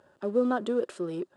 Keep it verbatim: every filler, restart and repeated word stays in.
I will not do it, Philippe.